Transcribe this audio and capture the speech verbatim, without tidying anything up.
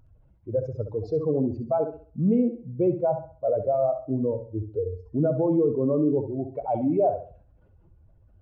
gracias al Consejo Municipal, mil becas para cada uno de ustedes. Un apoyo económico que busca aliviar